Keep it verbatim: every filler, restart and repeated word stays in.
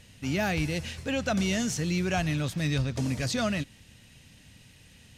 y aire, pero también se libran en los medios de comunicación.